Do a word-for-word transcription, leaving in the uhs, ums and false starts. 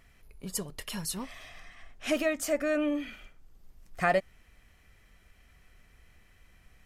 이제 어떻게 하죠? 해결책은 다른